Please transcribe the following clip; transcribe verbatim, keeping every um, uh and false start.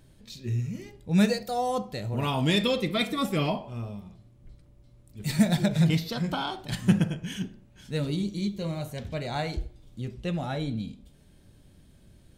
えおめでとうってほら、ほらおめでとうっていっぱい来てますよ。消しちゃったってでもいい、いいと思います。やっぱり愛言っても愛に